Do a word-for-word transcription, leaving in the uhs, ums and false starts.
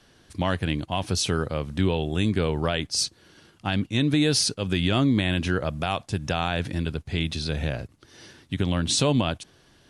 Marketing Officer of Duolingo, writes, I'm envious of the young manager about to dive into the pages ahead. You can learn so much